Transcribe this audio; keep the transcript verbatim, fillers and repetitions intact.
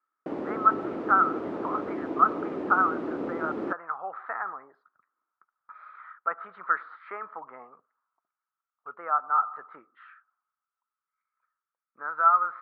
They must be silenced. These false teachers must be silenced because they are upsetting whole families by teaching for shameful gain what they ought not to teach. And as I was